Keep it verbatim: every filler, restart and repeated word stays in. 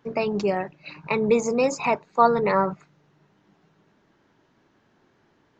danger, and business had fallen off.